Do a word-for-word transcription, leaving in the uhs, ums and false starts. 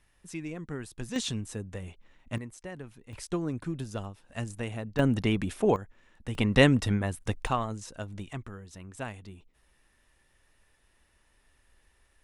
See the Emperor's position, said they, and instead of extolling Kutuzov as they had done the day before, they condemned him as the cause of the Emperor's anxiety.